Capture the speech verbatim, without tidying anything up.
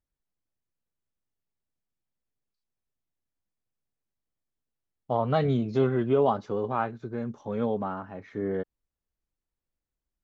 哦，那你就是约网球的话，是跟朋友吗？还是？